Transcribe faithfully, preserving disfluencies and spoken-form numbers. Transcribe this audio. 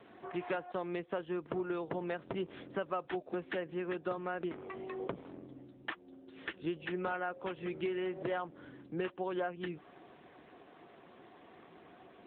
Clique à son message, je vous le remercie. Ça va beaucoup servir dans ma vie. J'ai du mal à conjuguer les verbes, mais pour y arriver